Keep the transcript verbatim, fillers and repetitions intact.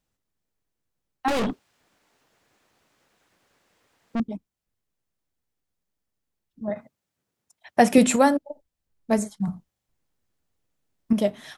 Ah oui, ok. Ouais. Parce que tu vois, nous- vas-y, dis-moi. Ok.